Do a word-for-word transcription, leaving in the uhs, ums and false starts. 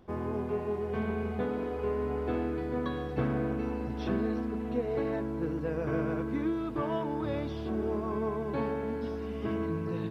Just forget the love you've always shown, and